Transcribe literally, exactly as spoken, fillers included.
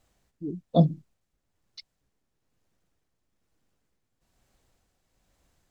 Giusto.